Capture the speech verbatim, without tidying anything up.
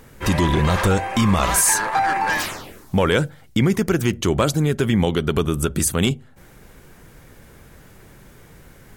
Ти до Луната и Марс. Моля, имайте предвид, че обажданията ви могат да бъдат записвани,